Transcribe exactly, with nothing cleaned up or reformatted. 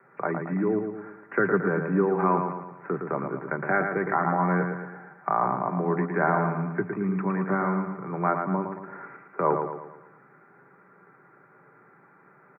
ideal. CheckRP's ideal health system. It's fantastic. I'm on it. Um, I'm already down fifteen, twenty pounds in the last month. So